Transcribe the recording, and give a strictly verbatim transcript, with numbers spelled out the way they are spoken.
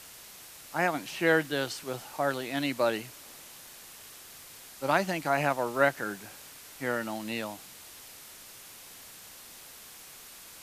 I haven't shared this with hardly anybody, but I think I have a record here in O'Neill.